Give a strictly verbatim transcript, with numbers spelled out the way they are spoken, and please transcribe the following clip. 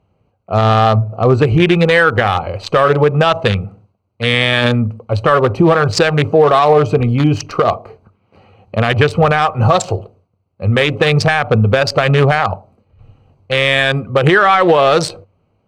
Uh, I was a heating and air guy. I started with nothing, and I started with two hundred seventy-four dollars in a used truck, and I just went out and hustled and made things happen the best I knew how. And but here I was,